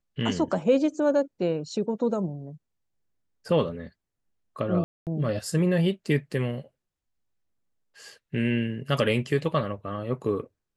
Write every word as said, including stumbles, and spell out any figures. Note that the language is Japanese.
あ、そっか、平日はだって仕事だもんね。そうだね。だから、うん、まあ休みの日って言っても、うーん、なんか連休とかなのかな。よく